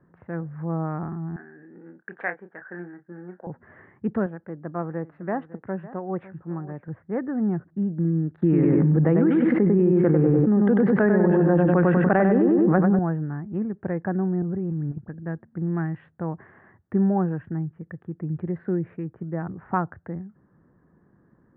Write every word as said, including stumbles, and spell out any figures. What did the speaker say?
в печати тех или иных дневников. И тоже опять добавлю от себя, что проза очень помогает в исследованиях. И дневники выдающихся деятелей. Ну, тут история уже даже больше параллелей, возможно, или про экономию времени, когда ты понимаешь, что ты можешь найти какие-то интересующие тебя факты